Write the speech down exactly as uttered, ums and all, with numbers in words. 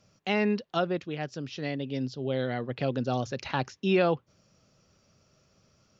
end of it, we had some shenanigans where uh, Raquel Gonzalez attacks Io.